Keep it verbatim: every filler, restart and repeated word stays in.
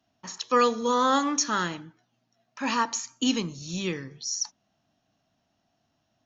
For a long time, perhaps even years.